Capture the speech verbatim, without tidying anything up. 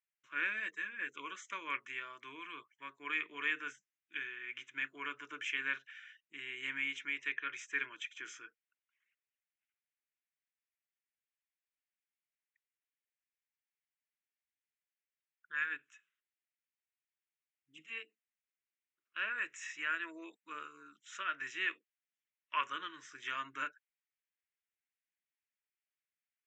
Evet, evet, orası da vardı ya, doğru. Bak oraya oraya da e, gitmek, orada da bir şeyler e, yemeği içmeyi tekrar isterim açıkçası. Evet. Bir de evet yani o e, sadece Adana'nın sıcağında